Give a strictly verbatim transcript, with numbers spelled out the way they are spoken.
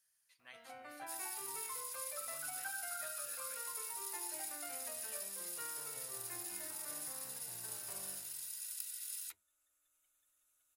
nineteen seventeen, the monument held celebrations.